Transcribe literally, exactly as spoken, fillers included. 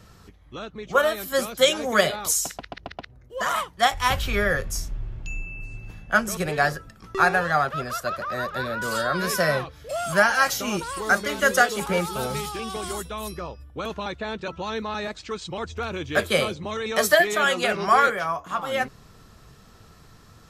Let me try. What if his thing rips? That, that actually hurts. I'm just kidding, guys. I never got my penis stuck in, in a door. I'm just saying. That actually, I think that's actually painful. Well, if I can't apply my extra smart strategy, okay, instead of trying to get Mario, how about you have